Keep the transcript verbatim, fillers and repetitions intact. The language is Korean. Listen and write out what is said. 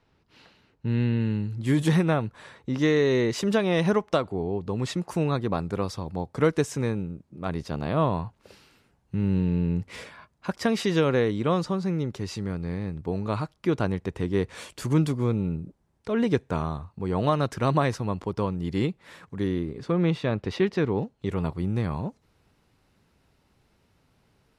음, 유죄남. 이게 심장에 해롭다고 너무 심쿵하게 만들어서 뭐 그럴 때 쓰는 말이잖아요. 음, 학창시절에 이런 선생님 계시면은 뭔가 학교 다닐 때 되게 두근두근 떨리겠다. 뭐 영화나 드라마에서만 보던 일이 우리 소유민 씨한테 실제로 일어나고 있네요.